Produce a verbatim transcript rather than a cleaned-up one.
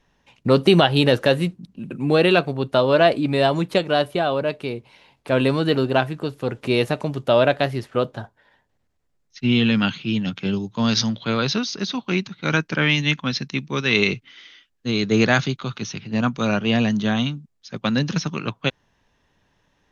No te imaginas, casi muere la computadora y me da mucha gracia ahora que, que hablemos de los gráficos porque esa computadora casi explota. Sí, lo imagino, que el Wukong es un juego. Esos, esos jueguitos que ahora traen con ese tipo de, de, de gráficos que se generan por Unreal Engine. O sea, cuando entras a los juegos